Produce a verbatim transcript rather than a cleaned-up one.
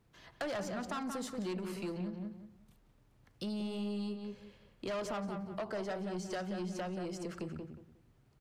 Aliás, nós estávamos a escolher o filme e, e elas estavam tipo, ok, já vi este, já vi este, já vi este. Eu fiquei tipo,